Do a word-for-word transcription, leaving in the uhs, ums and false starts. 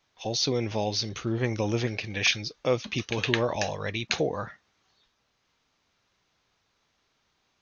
also involves improving the living conditions of people who are already poor.